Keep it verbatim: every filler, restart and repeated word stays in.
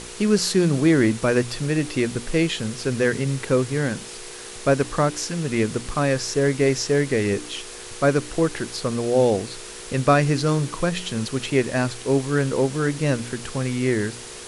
He was soon wearied by the timidity of the patients and their incoherence, by the proximity of the pious Sergei Sergeyitch, by the portraits on the walls, and by his own questions which he had asked over and over again for twenty years.